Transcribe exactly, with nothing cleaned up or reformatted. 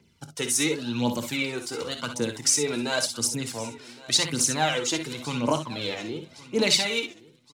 تجزيء الموظفين وطريقة تقسيم الناس وتصنيفهم بشكل صناعي وشكل يكون رقمي يعني إلى شيء